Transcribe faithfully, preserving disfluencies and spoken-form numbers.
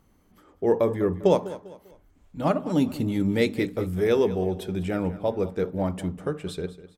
or of your book, not only can you make it available to the general public that want to purchase it,